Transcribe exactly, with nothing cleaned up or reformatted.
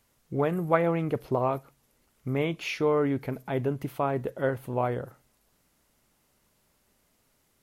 When wiring a plug, make sure you can identify the earth wire.